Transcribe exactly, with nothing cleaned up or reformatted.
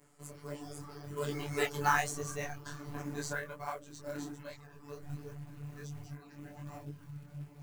What do you mean recognize this then? This ain't about just us, just making it look good. This was really going on.